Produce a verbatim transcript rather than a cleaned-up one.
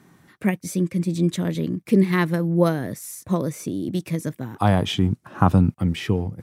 practicing contingent charging can have a worse policy because of that? I actually haven't, I'm sure.